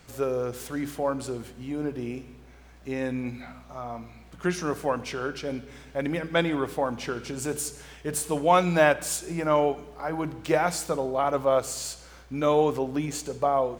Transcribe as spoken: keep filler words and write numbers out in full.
the three forms of unity in um, the Christian Reformed Church and, and many Reformed churches. It's it's the one that, you know, I would guess that a lot of us know the least about.